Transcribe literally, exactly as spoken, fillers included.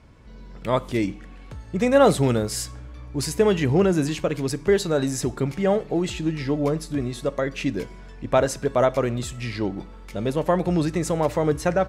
Ok. Entendendo as runas. O sistema de runas existe para que você personalize seu campeão ou estilo de jogo antes do início da partida, e para se preparar para o início de jogo. Da mesma forma como os itens são uma forma de se adaptar